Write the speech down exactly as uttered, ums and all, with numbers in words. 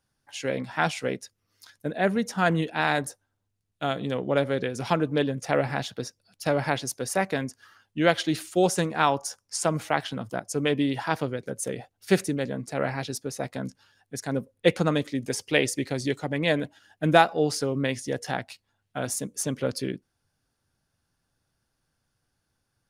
capturing hash rate, then every time you add, uh, you know, whatever it is, one hundred million terahash per, terahashes per second, you're actually forcing out some fraction of that. So maybe half of it, let's say fifty million terahashes per second, is kind of economically displaced because you're coming in, and that also makes the attack uh, sim simpler to